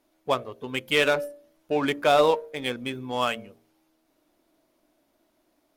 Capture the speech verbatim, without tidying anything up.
Cuando tú me quieras, publicado en el mismo año.